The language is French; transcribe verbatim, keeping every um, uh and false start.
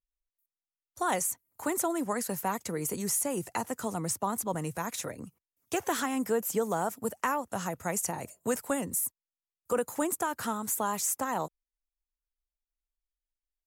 Plus, Quince only works with factories that use safe, ethical, and responsible manufacturing. Get the high-end goods you'll love without the high price tag with Quince. Go to quince dot com slash style